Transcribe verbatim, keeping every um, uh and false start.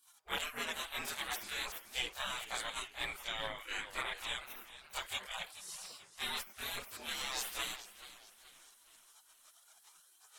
We don't really get into the rest of it deeper because we're not into the interactive. I think like there was the police, the